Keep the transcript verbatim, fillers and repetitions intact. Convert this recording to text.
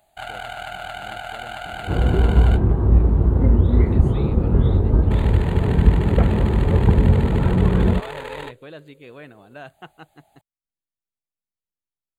Así que bueno, anda.